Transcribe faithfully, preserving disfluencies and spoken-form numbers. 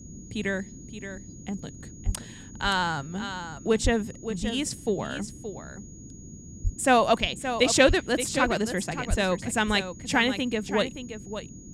Peter, Peter, and Luke. And Luke. Um, um, which of which these of four? These four. So okay, so they okay. show the. Let's talk about this for a second. So because I'm like so, trying I'm to like think of what think of what